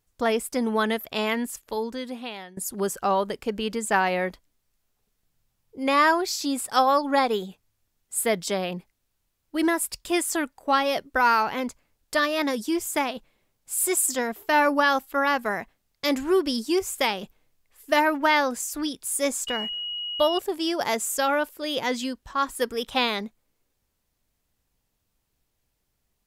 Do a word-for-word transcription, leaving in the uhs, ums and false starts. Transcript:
placed in one of Anne's folded hands was all that could be desired. "Now she's all ready," said Jane. "We must kiss her quiet brow, and, Diana, you say, 'Sister, farewell forever,' and Ruby, you say, 'Farewell, sweet sister,' both of you as sorrowfully as you possibly can."